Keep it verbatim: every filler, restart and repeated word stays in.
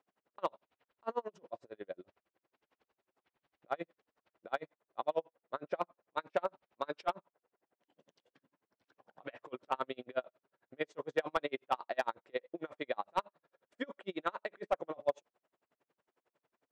Ah no, ah no, non sono passato di livello. Dai, dai, cavolo, mancia, mancia, mancia. Vabbè, col timing messo così a manetta è anche una figata. Fiocchina, e questa come la posso...